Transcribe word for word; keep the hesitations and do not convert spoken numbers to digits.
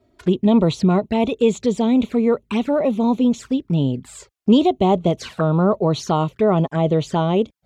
Sleep Number Smart Bed is designed for your ever-evolving sleep needs. Need a bed that's firmer or softer on either side?